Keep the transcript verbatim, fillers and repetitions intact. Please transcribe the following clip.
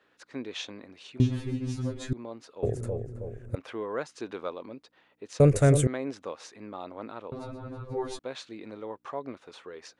its condition in the human fetus was two months old, and through arrested development, it sometimes remains thus in man when adult, especially in the lower prognathous race,